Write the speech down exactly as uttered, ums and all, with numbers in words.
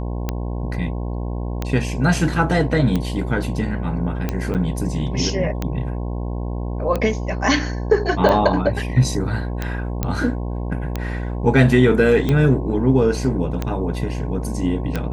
OK， 确实，那是他带带你去一块去健身房的吗？还是说你自己一个人去的？我更喜欢。哦，你更喜欢啊？我感觉有的，因为我如果是我的话，我确实我自己也比较